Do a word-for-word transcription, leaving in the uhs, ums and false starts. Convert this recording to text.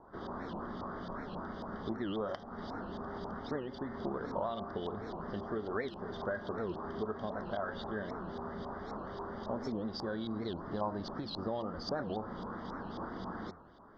We do uh, Rainy Creek Ford at bottom pulley, and for the race course, back the road, water pump and power steering. Once again, you see how you can get all these pieces on and assemble.